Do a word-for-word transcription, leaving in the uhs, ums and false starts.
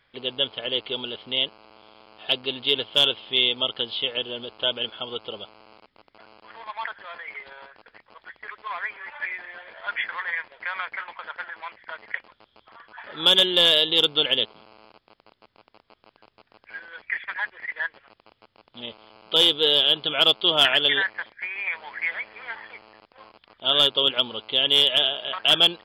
اللي قدمت عليك يوم الاثنين حق الجيل الثالث في مركز شعر التابع لمحافظة تربة. والله ما ردوا علي، بس يردوا علي ابشر ولا يهمك، انا اكلمك ولا اخلي المهندس سعد يكلمك. من اللي يردون عليكم؟ القسم الهندسي اللي عندنا. إيه. طيب انتم عرضتوها على ال... الله يطول عمرك. يعني امن